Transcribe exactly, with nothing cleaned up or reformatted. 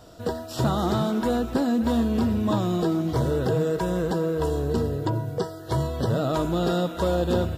सांगत जन्मांतर राम पर